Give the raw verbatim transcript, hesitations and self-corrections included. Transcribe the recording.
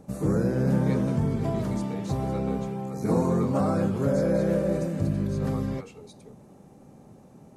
You're my friend.